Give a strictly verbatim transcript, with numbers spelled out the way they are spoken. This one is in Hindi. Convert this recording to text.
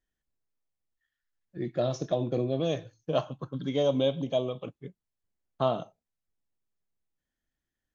ये कहाँ से काउंट करूंगा मैं? आपको अफ्रीका का मैप निकालना पड़ेगा। हाँ